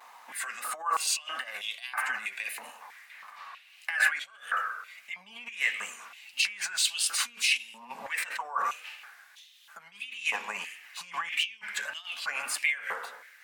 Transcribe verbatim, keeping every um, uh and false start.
for the fourth Sunday after the Epiphany. As we heard, immediately Jesus was teaching with authority. Immediately he rebuked an unclean spirit.